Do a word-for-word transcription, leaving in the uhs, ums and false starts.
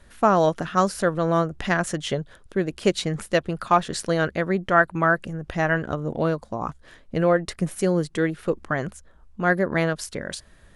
Followed the house servant along the passage and through the kitchen, stepping cautiously on every dark mark in the pattern of the oilcloth, in order to conceal his dirty footprints. Margaret ran upstairs.